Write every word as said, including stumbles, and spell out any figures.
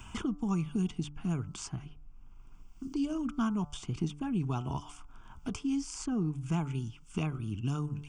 little boy heard his parents say, "The old man opposite is very well off, but he is so very, very lonely."